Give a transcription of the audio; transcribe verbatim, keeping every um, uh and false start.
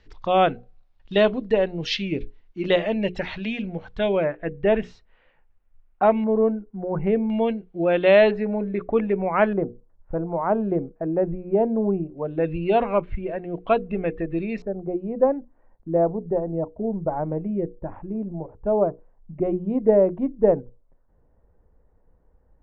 قال: لا بد أن نشير إلى أن تحليل محتوى الدرس أمر مهم ولازم لكل معلم، فالمعلم الذي ينوي والذي يرغب في أن يقدم تدريسا جيدا لا بد أن يقوم بعملية تحليل محتوى جيدة جدا.